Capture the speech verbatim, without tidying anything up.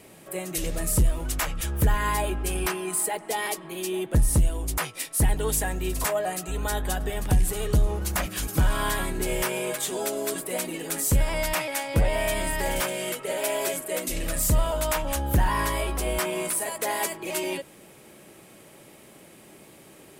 Then the live sell. Friday, Saturday, pansel. Sando, Sunday, call and the magabe panzelo. Monday, Tuesday, the live sell. Wednesday, Thursday, the live sell. Friday, Saturday.